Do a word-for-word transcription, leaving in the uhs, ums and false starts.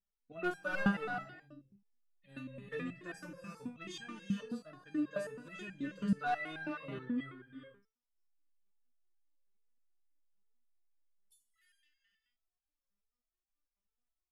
Uno está en, en Failing Test Completion, y otro está en Failing Test Completion, y otro está en Overview.